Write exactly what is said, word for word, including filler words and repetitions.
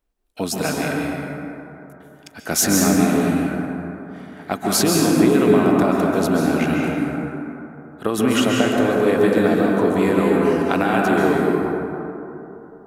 Ozdravie. Aká silná vôľa. Akú silnú vieru mala táto bezmenná žena. Rozmýšľa takto, lebo je vedená veľkou vierou a nádejou.